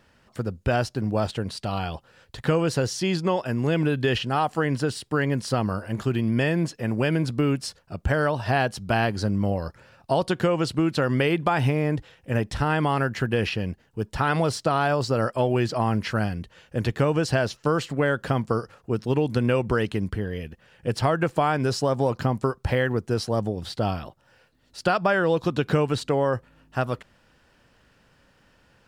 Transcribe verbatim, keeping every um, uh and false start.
for the best in Western style. Tecovas has seasonal and limited edition offerings this spring and summer, including men's and women's boots, apparel, hats, bags, and more. All Tecovas boots are made by hand in a time-honored tradition with timeless styles that are always on trend. And Tecovas has first wear comfort with little to no break-in period. It's hard to find this level of comfort paired with this level of style. Stop by your local Tecovas store, have a